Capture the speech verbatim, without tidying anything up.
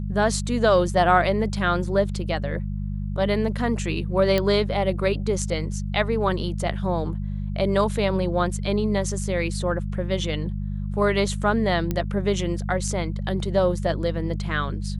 Thus do those that are in the towns live together. But in the country, where they live at a great distance, everyone eats at home, and no family wants any necessary sort of provision, for it is from them that provisions are sent unto those that live in the towns.